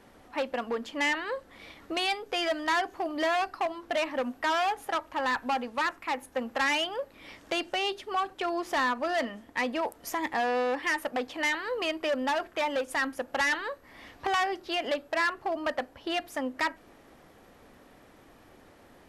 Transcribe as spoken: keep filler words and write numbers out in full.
hay bằng bốn năm miền tây đầm nơi phùng lơ không pre rồng cơ sọc thà lạc body vát khai từng tránh tây pi mô chu xà vườnอายุห้าสิบbảy năm miền tây đầm nơi tên lấy sam sập rắm phơi chiết lấy pram phùng mặt tập hiệp sừng cắt